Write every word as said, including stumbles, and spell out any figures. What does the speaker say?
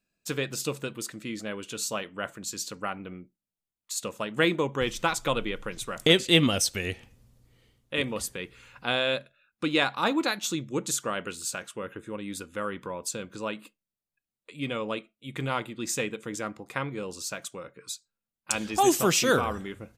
of it, the stuff that was confusing there was just like references to random stuff. Like Rainbow Bridge, that's got to be a Prince reference. It, it must be. It must be. Uh, but yeah, I would actually would describe her as a sex worker if you want to use a very broad term. Because like, you know, like you can arguably say that, for example, cam girls are sex workers. And is oh, this for sure. Far removed?